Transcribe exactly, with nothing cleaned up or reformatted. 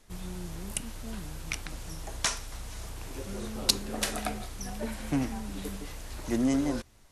Ganyan yan.